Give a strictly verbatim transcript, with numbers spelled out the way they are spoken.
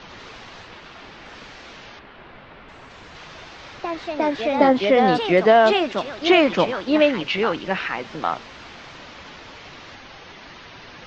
但是但是但是你觉得这种这种，因为你只有一个孩子嘛，